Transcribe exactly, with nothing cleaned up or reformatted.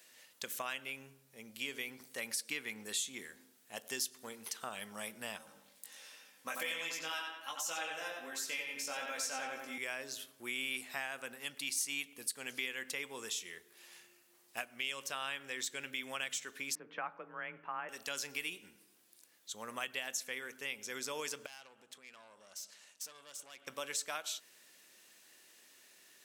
to finding and giving Thanksgiving this year, at this point in time right now. My family's not outside of that. We're standing side by side with you guys. We have an empty seat that's going to be at our table this year. At mealtime, there's going to be one extra piece of chocolate meringue pie that doesn't get eaten. It's one of my dad's favorite things. There was always a battle between all of us. Some of us like the butterscotch.